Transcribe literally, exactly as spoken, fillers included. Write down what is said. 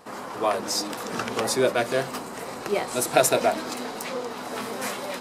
Wides. You want to see that back there? Yes. Let's pass that back.